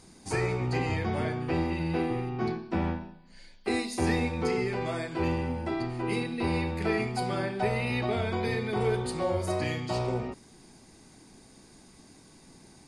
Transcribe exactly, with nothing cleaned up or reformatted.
Sing dir mein Lied, ich sing dir mein Lied, in ihm klingt mein Leben, den Rhythmus, den Schwung.